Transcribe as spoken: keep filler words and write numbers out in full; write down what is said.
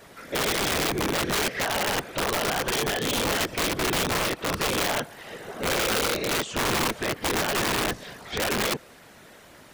eh, me deja toda la adrenalina que vivimos estos días. Eh, es un festival realmente